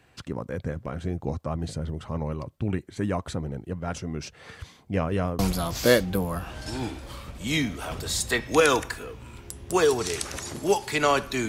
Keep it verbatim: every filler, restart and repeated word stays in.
skivat eteenpäin siinä kohtaa, missä esimerkiksi Hanoilla tuli se jaksaminen ja väsymys. Ja, ja... out that door. Mm, you have the stint. Welcome. Well then, what can I do